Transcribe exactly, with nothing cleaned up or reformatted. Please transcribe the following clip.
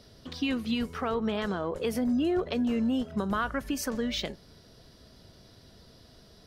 IQView Pro Mammo is a new and unique mammography solution.